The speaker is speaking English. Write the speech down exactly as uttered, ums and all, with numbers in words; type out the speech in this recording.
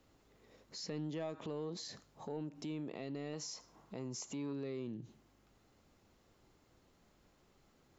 Senja Close, Home Team N S, and Still Lane.